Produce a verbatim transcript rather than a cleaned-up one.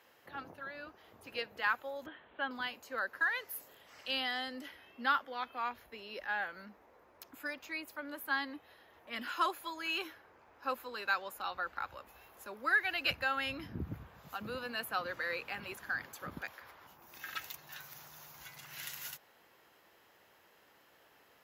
come through to give dappled sunlight to our currants and not block off the um, fruit trees from the sun, and hopefully hopefully that will solve our problem. So we're gonna get going on moving this elderberry and these currants real quick.